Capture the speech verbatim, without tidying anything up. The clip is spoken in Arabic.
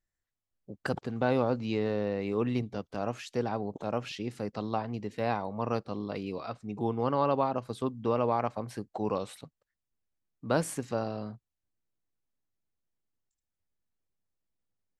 والكابتن بقى يقعد ي... يقول لي انت بتعرفش تلعب وبتعرفش ايه، فيطلعني دفاع، ومرة يطلع يوقفني جون، وانا ولا بعرف اصد ولا بعرف امسك كورة اصلا. بس ف